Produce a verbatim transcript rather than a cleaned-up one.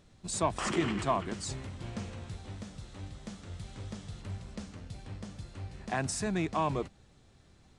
Soft skin targets. And semi-armor